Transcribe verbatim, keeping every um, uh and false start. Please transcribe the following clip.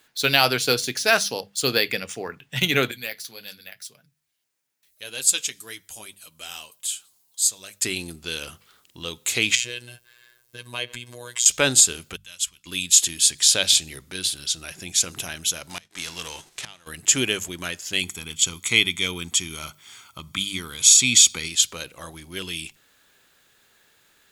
So now they're so successful, so they can afford, you know, the next one and the next one. Yeah, that's such a great point about selecting the location that might be more expensive, but that's what leads to success in your business. And I think sometimes that might be a little counterintuitive. We might think that it's okay to go into a, a B or a C space, but are we really